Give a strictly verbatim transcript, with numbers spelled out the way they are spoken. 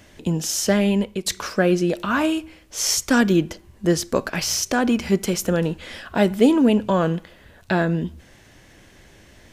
insane. It's crazy. I studied this book. I studied her testimony. I then went on um,